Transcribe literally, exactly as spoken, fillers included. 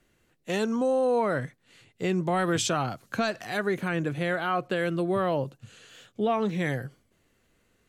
and more in barbershop. Cut every kind of hair out there in the world. Long hair,